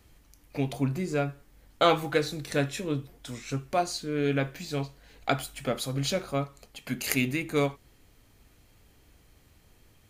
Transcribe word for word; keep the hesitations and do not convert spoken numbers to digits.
Contrôle des âmes. Invocation de créatures dont je passe euh, la puissance. Abs- tu peux absorber le chakra. Tu peux créer des corps.